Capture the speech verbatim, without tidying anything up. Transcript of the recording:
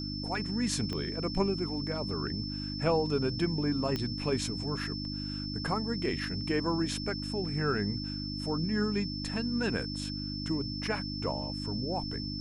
Quite recently, at a political gathering held in a dimly lighted place of worship, the congregation gave a respectful hearing for nearly ten minutes to a jackdaw from Wapping.